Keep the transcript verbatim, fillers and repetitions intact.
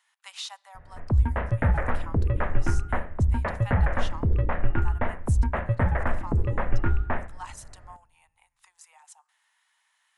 They shed their blood lyrically over the counting years, and they defended the shop, that immense divinity of the fatherland, with Lacedaemonian enthusiasm.